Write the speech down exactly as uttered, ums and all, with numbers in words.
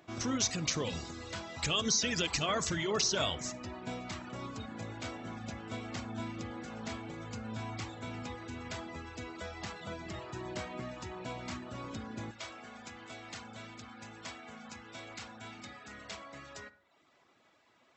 cruise control. Come see the car for yourself.